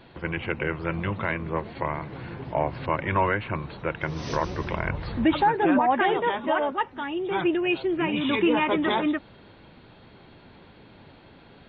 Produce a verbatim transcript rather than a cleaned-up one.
initiatives and new kinds of uh, of uh, innovations that can be brought to clients. Vishal, the what kind of what, what kind of innovations are you looking at in the in the